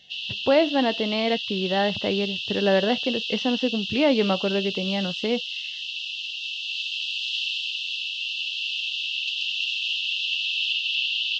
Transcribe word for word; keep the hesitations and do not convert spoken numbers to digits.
Después van a tener actividades, talleres, pero la verdad es que los- eso no se cumplía. Yo me acuerdo que tenía, no sé,